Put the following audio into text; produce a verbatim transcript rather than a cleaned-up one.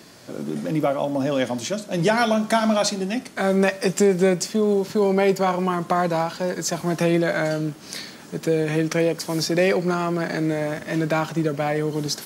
En die waren allemaal heel erg enthousiast. Een jaar lang camera's in de nek? Uh, nee, het, het, het viel, viel wel mee. Het waren maar een paar dagen. Het, zeg maar het, hele, um, het uh, hele traject van de cd-opname en, uh, en de dagen die daarbij horen. Dus de